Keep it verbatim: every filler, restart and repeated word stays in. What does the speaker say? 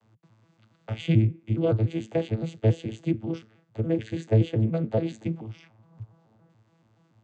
Així, igual que existeixen espècies tipus, també existeixen inventaris tipus.